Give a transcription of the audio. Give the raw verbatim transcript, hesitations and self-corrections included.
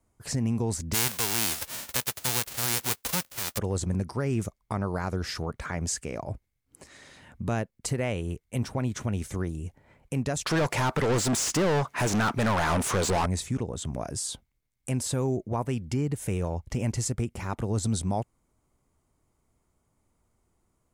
Marx and Engels did believe that the proletariat would put capitalism in the grave on a rather short time scale. But today, in twenty twenty-three, industrial capitalism still has not been around for as long as feudalism was. And so, while they did fail to anticipate capitalism's multiple